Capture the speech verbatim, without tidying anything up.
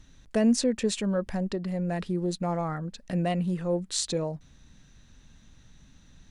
Then Sir Tristram repented him that he was not armed, and then he hoved still.